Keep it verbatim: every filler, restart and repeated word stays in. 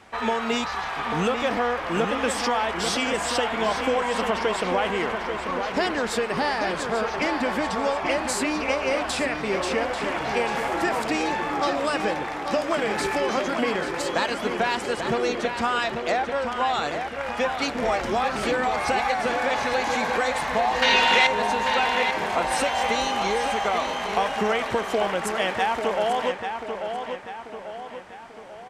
Monique, look at her, look at the stride. She is shaking off four years of frustration right here. Henderson has her individual N C A A championship in fifty eleven, the women's four hundred meters. That is the fastest collegiate time ever run. fifty point one zero seconds officially. She breaks Pauline Davis's record of sixteen years ago. A great performance, and after all the, after all the, after all